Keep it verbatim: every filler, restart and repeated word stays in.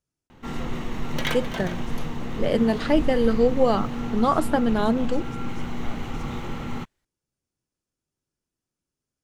جدا. لان الحاجة اللي هو ناقصة من عنده